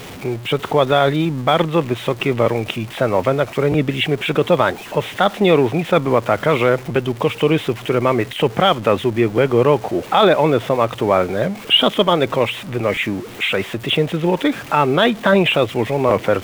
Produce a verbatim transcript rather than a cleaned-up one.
przedkładali bardzo wysokie warunki cenowe, na które nie byliśmy przygotowani. Ostatnio różnica była taka, że według kosztorysów, które mamy co prawda z ubiegłego roku, ale one są aktualne, szacowany koszt wynosił sześćset tysięcy złotych, a najtańsza złożona oferta